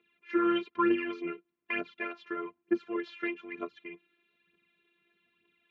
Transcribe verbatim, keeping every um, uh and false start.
Sure is pretty, isn't it? Asked Astro, his voice strangely husky.